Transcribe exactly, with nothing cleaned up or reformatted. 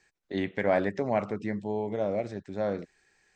Y, pero a él le tomó harto tiempo graduarse, tú sabes.